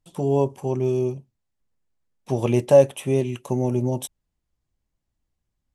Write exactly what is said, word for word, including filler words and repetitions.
pour, pour le, pour l'état actuel, comment le monde